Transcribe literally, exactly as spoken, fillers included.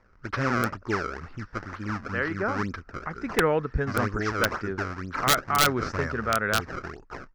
Returning to Gore, he put his legions there you go. I think it all depends on perspective. I, I was thinking about it after.